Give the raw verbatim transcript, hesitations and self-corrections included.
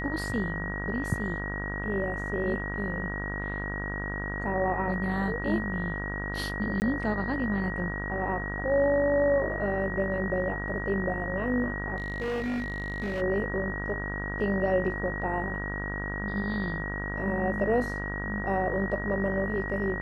pusing, berisik. Iya sih. Gitu. Kalau banyak aku, ini. Mm-hmm. Kalau kakak gimana tuh? Kalau aku uh, dengan banyak pertimbangan, aku milih untuk tinggal di kota. Mm-hmm. Uh, terus uh, untuk memenuhi kehidupan